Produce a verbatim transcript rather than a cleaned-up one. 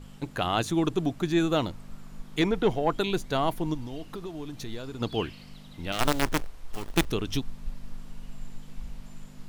കാശ് കൊടുത്ത് ബുക്ക് ചെയ്തതാണ്. എന്നിട്ട് ഹോട്ടലിലെ സ്റ്റാഫ് ഒന്ന് നോക്കുക പോലും ചെയ്യാതിരുന്നപ്പോൾ ഞാൻ അങ്ങോട്ട് പൊട്ടിത്തെറിച്ചു.